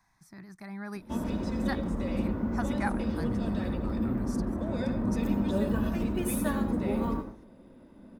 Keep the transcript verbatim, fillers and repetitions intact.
episode is getting released. So, how's it going? I'm in the dining room. Or thirty percent off the three meals day.